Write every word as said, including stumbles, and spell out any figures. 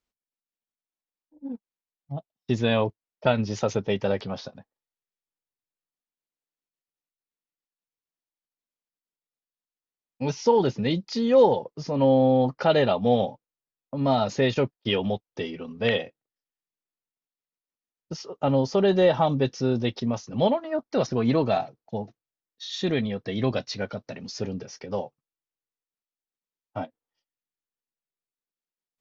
あ、自然を感じさせていただきましたね。そうですね。一応、その、彼らも、まあ、生殖器を持っているんで、そ、あの、それで判別できますね。ものによってはすごい色が、こう、種類によって色が違かったりもするんですけど、はい。